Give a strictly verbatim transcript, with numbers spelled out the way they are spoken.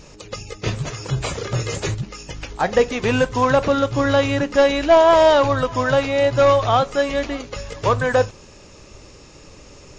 அண்டைக்கு வில்லுக்குள்ள புல்லுக்குள்ள இருக்கையில உள்ளுக்குள்ள ஏதோ ஆசையடி ஒன்னிட